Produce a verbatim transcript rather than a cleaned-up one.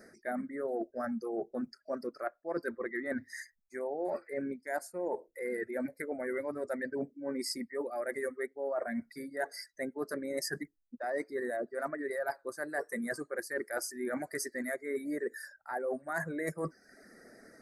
cambio cuando, cuando transporte, porque bien, yo en mi caso, eh, digamos que como yo vengo de, también de un municipio, ahora que yo vengo a Barranquilla, tengo también esa dificultad de que la, yo la mayoría de las cosas las tenía súper cerca, así, digamos que si tenía que ir a lo más lejos